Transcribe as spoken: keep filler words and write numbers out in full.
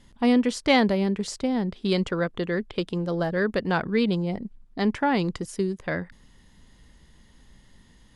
"I understand, I understand," he interrupted her, taking the letter but not reading it, and trying to soothe her.